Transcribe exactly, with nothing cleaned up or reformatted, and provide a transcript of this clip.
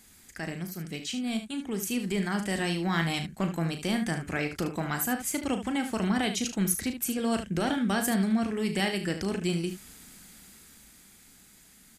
care nu sunt vecine, inclusiv din alte raioane. Concomitent, în proiectul comasat se propune formarea circumscripțiilor doar în baza numărului de alegători din listă.